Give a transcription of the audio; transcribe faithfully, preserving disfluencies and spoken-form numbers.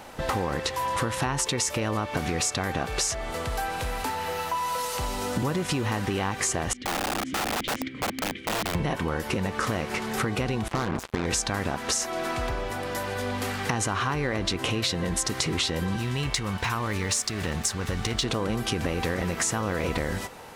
Port for faster scale-up of your startups. What if you had the access to network in a click for getting funds for your startups? As a higher education institution, you need to empower your students with a digital incubator and accelerator.